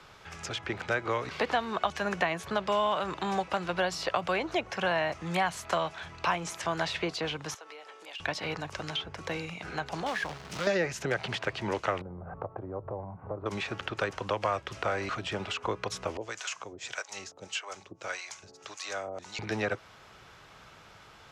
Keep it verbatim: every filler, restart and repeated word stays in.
Coś pięknego. Pytam o ten Gdańsk, no bo mógł pan wybrać obojętnie, które miasto, państwo na świecie, żeby sobie mieszkać, a jednak to nasze tutaj na Pomorzu. No ja jestem jakimś takim lokalnym patriotą. Bardzo mi się tutaj podoba. Tutaj chodziłem do szkoły podstawowej, do szkoły średniej, skończyłem tutaj studia. Nigdy nie